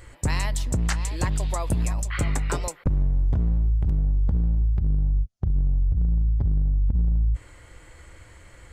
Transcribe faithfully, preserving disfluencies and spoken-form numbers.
Ride you like a rodeo. I'm a